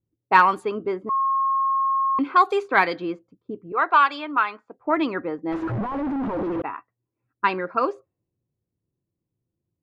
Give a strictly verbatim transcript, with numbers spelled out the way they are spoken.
balancing business and healthy strategies to keep your body and mind supporting your business rather than holding it back. I'm your host,